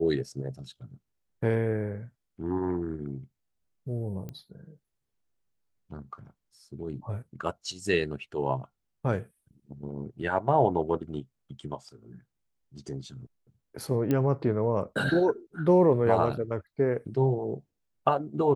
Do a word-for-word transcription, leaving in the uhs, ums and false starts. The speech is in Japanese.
多いですね、確かに。へえ、うーん。そうなんですね。なんか、すごい、はい。ガチ勢の人は、はい。うん、山を登りに行きますよね。自転車の。その山っていうのは、道、道路の山じゃはなくて、い。どう、あ、道